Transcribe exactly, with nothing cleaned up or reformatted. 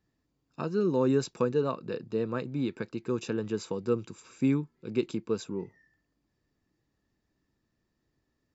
other lawyers pointed out that there might be practical challenges for them to fulfil A gatekeeper's role